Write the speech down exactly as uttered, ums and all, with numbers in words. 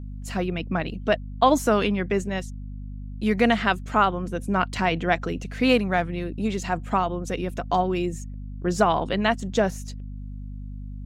It's how you make money. But also in your business, you're going to have problems that's not tied directly to creating revenue. You just have problems that you have to always resolve. And that's just